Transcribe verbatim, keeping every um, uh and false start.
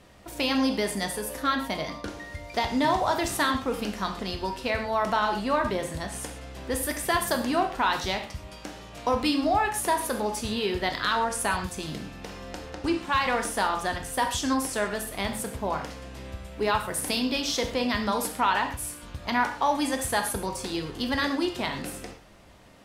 Family business is confident that no other soundproofing company will care more about your business, the success of your project, or be more accessible to you than our sound team. We pride ourselves on exceptional service and support. We offer same-day shipping on most products and are always accessible to you, even on weekends.